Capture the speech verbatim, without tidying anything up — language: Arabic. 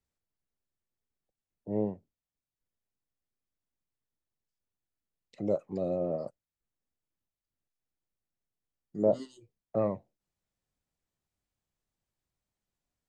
مم. لا ما لا اه